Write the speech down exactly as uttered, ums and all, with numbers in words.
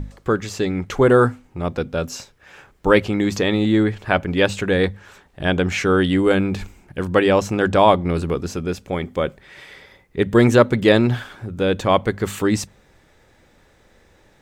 purchasing Twitter. Not that that's breaking news to any of you. It happened yesterday, and I'm sure you and everybody else and their dog knows about this at this point, but it brings up again the topic of free speech.